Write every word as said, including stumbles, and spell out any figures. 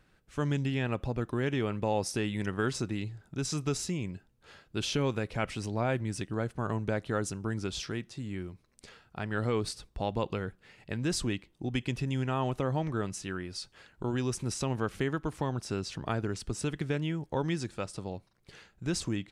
From Indiana Public Radio and Ball State University, this is The Scene, the show that captures live music right from our own backyards and brings it straight to you. I'm your host, Paul Butler, and this week we'll be continuing on with our Homegrown series, where we listen to some of our favorite performances from either a specific venue or music festival. This week,